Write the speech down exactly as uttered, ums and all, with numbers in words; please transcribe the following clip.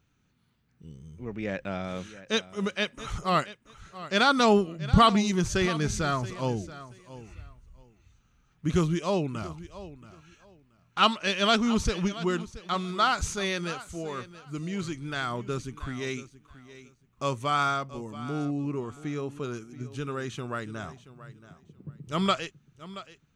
Mm-hmm. Where we at? Uh, and, and, and, all right. All right. And I know and probably I know, even saying probably this sounds saying old. This sounds old. Because we old now. We old now. I'm and like we were saying, we, we're. I'm not saying that for the music now doesn't create a vibe or mood or feel for the, the generation right now. I'm not. I'm not.